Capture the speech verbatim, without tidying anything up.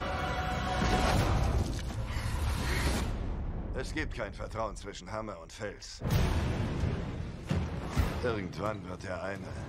Es gibt kein Vertrauen zwischen Hammer und Fels. Irgendwann wird der eine